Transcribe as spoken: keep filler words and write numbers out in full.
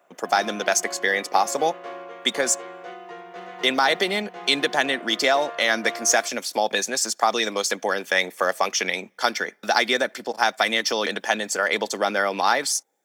provide them the best experience possible. Because in my opinion, independent retail and the conception of small business is probably the most important thing for a functioning country. The idea that people have financial independence and are able to run their own lives